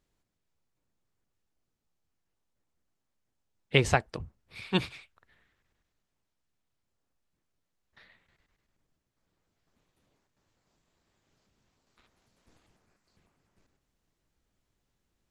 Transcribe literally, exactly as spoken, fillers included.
Exacto.